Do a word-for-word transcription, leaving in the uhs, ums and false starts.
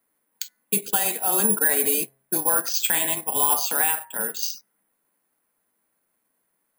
He played Owen Grady, who works training velociraptors.